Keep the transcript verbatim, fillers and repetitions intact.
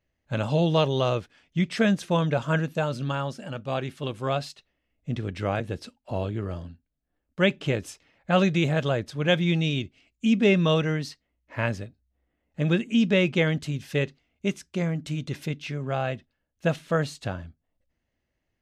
and a whole lot of love, you transformed one hundred thousand miles and a body full of rust into a drive that's all your own. Brake kits, L E D headlights, whatever you need, eBay Motors has it. And with eBay Guaranteed Fit, it's guaranteed to fit your ride the first time.